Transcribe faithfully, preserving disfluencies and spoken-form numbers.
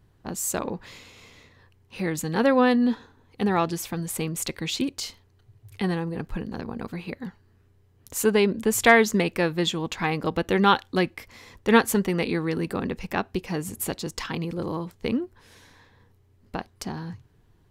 Uh, so here's another one, and they're all just from the same sticker sheet. And then I'm going to put another one over here. So they, the stars make a visual triangle, but they're not like, they're not something that you're really going to pick up because it's such a tiny little thing. But uh,